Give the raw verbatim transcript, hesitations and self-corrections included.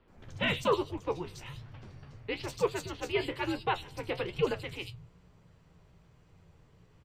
¡Eso no son vuestras! Esas cosas nos habían dejado en paz hasta que apareció la C G.